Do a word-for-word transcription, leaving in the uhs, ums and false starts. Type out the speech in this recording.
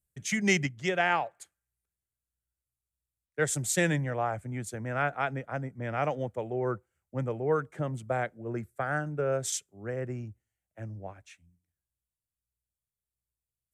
that you need to get out. There's some sin in your life, and you'd say, man, I, I, need, I need, man, I don't want the Lord. When the Lord comes back, will He find us ready and watching?